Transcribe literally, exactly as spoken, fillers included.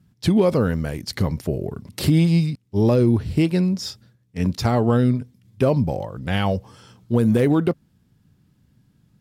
Two other inmates come forward, Kelo Higgins and Tyrone Dunbar. Now, when they were de-